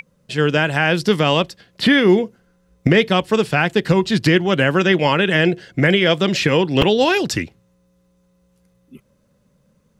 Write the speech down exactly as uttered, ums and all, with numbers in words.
that has developed to make up for the fact that coaches did whatever they wanted, and many of them showed little loyalty.